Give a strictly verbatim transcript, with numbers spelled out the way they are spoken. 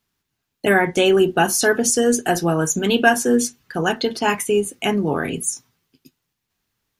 There are daily bus services as well as minibuses, collective taxis and lorries.